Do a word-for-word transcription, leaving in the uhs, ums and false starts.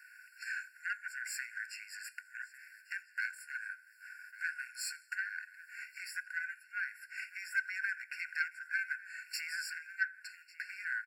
That was our Savior Jesus born in Bethlehem. That name's so good. He's the bread of life. He's the manna that came down from heaven. Jesus' Lord told Peter,